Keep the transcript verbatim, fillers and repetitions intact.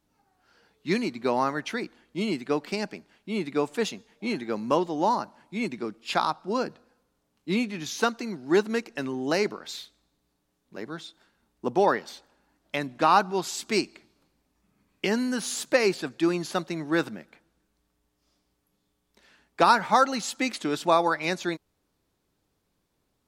You need to go on retreat. You need to go camping. You need to go fishing. You need to go mow the lawn. You need to go chop wood. You need to do something rhythmic and laborious. Laborious? Laborious. And God will speak in the space of doing something rhythmic. God hardly speaks to us while we're answering